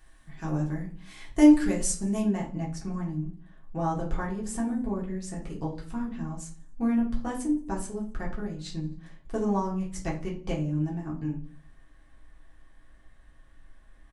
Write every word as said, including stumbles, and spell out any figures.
however, than Chris when they met next morning, while the party of summer boarders at the old farmhouse were in a pleasant bustle of preparation for the long-expected day on the mountain.